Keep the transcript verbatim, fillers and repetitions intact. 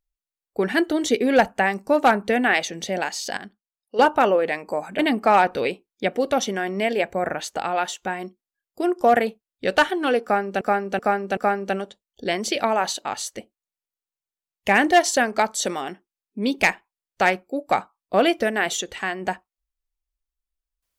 Kun hän tunsi yllättäen kovan tönäisyn selässään, lapaluiden kohdainen kaatui ja putosi noin neljä porrasta alaspäin, kun kori, jota hän oli kanta, kanta, kanta, kantanut, lensi alas asti. Kääntyessään katsomaan, mikä tai kuka oli tönäissyt häntä,